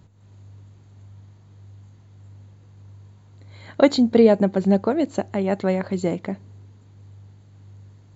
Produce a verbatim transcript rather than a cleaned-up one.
очень приятно познакомиться а я твоя хозяйка